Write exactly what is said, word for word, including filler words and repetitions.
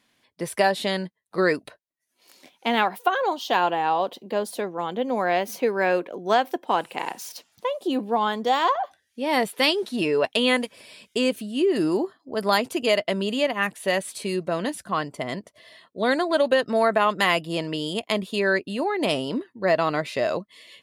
discussion group. And our final shout out goes to Rhonda Norris, who wrote, "Love the podcast." Thank you, Rhonda. Yes, thank you. And if you would like to get immediate access to bonus content, learn a little bit more about Maggie and me, and hear your name read on our show,